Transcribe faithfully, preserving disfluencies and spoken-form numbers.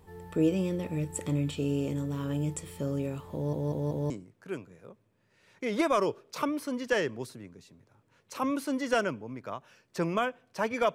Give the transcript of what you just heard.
Breathing in the earth's energy and allowing it to fill your whole. 그런 거예요. 이게 바로 참 선지자의 모습인 것입니다. 참 선지자는 뭡니까? 정말 자기가